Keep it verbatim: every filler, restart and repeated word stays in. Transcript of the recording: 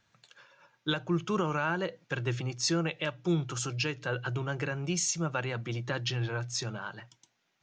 La cultura orale, per definizione, è appunto soggetta ad una grandissima variabilità generazionale.